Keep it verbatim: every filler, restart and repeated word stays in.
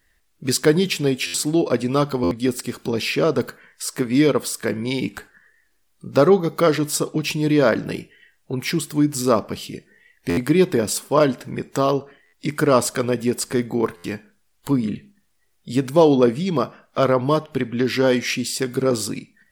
Бесконечное число одинаковых детских площадок, скверов, скамеек. Дорога кажется очень реальной. Он чувствует запахи. Перегретый асфальт, металл и краска на детской горке. Пыль. Едва уловимо аромат приближающейся грозы.